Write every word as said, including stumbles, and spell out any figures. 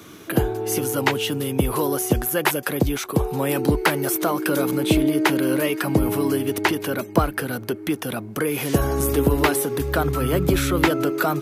Сів замучений мій голос, як зек за крадіжку. Моє блукання сталкера, вночі літери рейками вели від Пітера Паркера до Пітера Брейгеля. Здивувався декан, бо як дійшов я до Канта.